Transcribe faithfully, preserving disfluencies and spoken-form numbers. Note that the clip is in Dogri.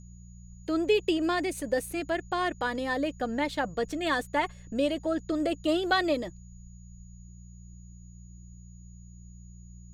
तुं'दी टीमा दे सदस्यें पर भार पाने आह्‌ले कम्मै शा बचने आस्तै मेरे कोल तुं'दे केईं ब्हान्ने न।